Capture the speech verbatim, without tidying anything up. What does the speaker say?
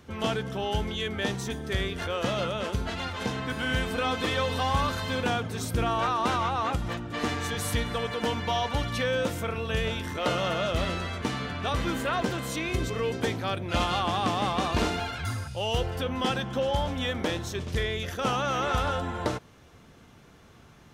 Maar het kom je mensen tegen. De buurvrouw die ook achteruit de straat. Ze zit nooit om een babbeltje verlegen. Dag buurvrouw, tot ziens, roep ik haar na. Op de markt kom je mensen tegen.